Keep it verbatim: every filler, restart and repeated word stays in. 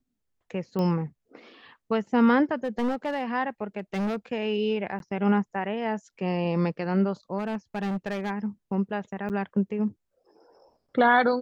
que sume. Pues Samantha, te tengo que dejar porque tengo que ir a hacer unas tareas que me quedan dos horas para entregar. Fue un placer hablar contigo. Claro,